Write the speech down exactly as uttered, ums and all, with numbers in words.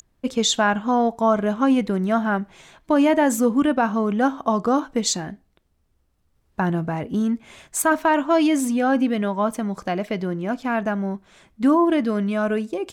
کشورها و قاره‌های دنیا هم باید از ظهور بهاءالله آگاه بشن. بنابراین سفرهای زیادی به نقاط مختلف دنیا کردم و دور دنیا رو یک